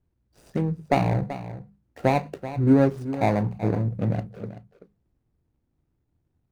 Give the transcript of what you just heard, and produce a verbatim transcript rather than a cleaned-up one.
Think bow, drop U S column along in it.